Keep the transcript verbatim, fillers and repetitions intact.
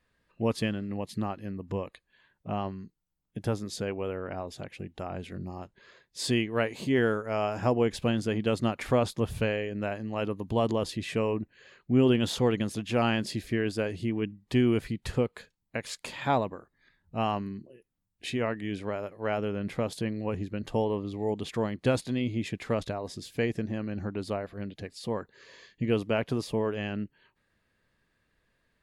what's in and what's not in the book. Um, it doesn't say whether Alice actually dies or not. See, right here, uh, Hellboy explains that he does not trust LeFay and that in light of the bloodlust he showed wielding a sword against the giants, he fears that he would do if he took Excalibur. Um, she argues rather, rather than trusting what he's been told of his world-destroying destiny, he should trust Alice's faith in him and her desire for him to take the sword. He goes back to the sword and